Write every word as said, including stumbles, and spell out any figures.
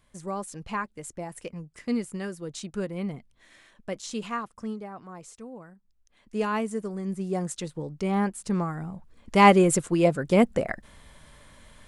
Ralston packed this basket, and goodness knows what she put in it. But she half cleaned out my store. The eyes of the Lindsay youngsters will dance tomorrow. That is, if we ever get there.